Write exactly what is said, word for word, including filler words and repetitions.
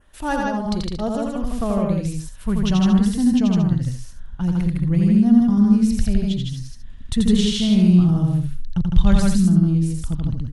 If I wanted other authorities for jaundice and jaundice, I could rain them on these pages, to the shame of a parsimonious public.